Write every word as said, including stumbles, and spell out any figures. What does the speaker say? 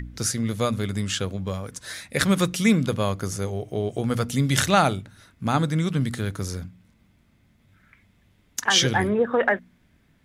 טסים לבד והילדים יישארו בארץ. איך מבטלים דבר כזה, או, או, או מבטלים בכלל? מה המדיניות במקרה כזה? אז אני יכול... אז